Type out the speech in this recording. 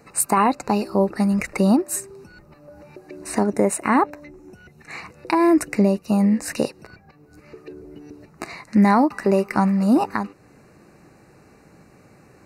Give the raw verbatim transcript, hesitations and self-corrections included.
Start by opening Themes, so this app, and clicking Skip. Now click on Me at